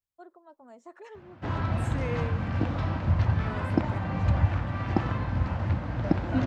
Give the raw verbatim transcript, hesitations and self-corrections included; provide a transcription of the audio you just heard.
Cúrcuma con esa cúrcuma. Sí.